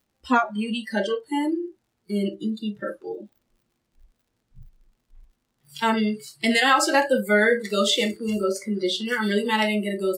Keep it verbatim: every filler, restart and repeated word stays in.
Pop Beauty Cudgel Pen in Inky Purple. Um, and then I also got the Verve Ghost Shampoo and Ghost Conditioner. I'm really mad I didn't get a Ghost